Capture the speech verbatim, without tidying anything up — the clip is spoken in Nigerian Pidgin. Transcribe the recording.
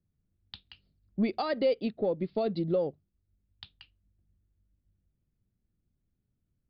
We all dey equal before the law.